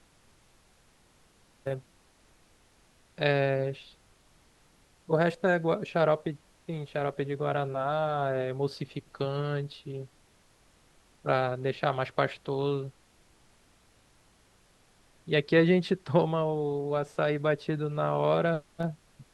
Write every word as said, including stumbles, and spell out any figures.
É, o resto é gua- xarope, sim, xarope de guaraná, é emulsificante, para deixar mais pastoso. E aqui a gente toma o açaí batido na hora,